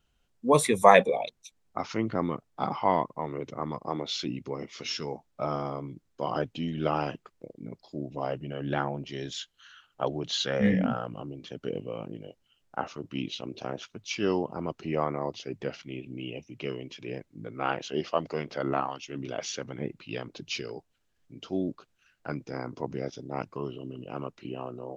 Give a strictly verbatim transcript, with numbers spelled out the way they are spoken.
What's your vibe like? I think I'm a at heart, Ahmed, I'm a I'm a city boy for sure. Um, but I do like you know, cool vibe, you know, lounges. I would say Mm, um I'm into a bit of a, you know, Afrobeat sometimes for chill. I'm a piano, I would say definitely is me if we go into the the night. So if I'm going to a lounge, maybe like seven, eight p m to chill and talk. And then probably as the night goes on, maybe I'm a piano